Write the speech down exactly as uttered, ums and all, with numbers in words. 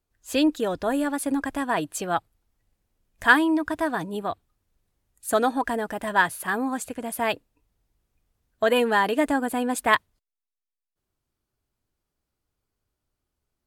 新規お問い合わせの方はいちを、会員の方はにを、その他の方はさんを押してください。お電話ありがとうございました。